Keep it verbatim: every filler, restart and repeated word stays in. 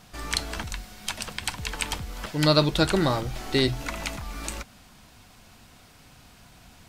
Bununla da bu takım mı abi? Değil.